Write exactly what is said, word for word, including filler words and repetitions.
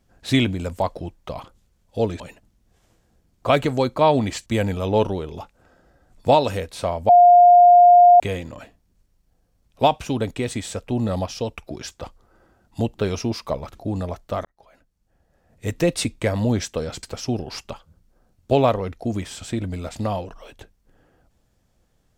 silmille vakuuttaa, oli vain. Kaiken voi kaunista pienillä loruilla. Valheet saa va- keinoin. Lapsuuden kesissä tunnelma sotkuista, mutta jos uskallat kuunnella tarkoin. Et etsikään muistoja sitä surusta. Polaroid-kuvissa silmilläs nauroit.